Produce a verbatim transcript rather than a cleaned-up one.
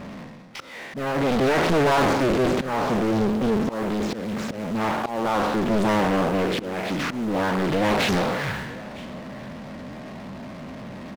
Now again, directional loudspeakers can also be employed to a certain extent. Not all loudspeakers are, which are actually truly omnidirectional.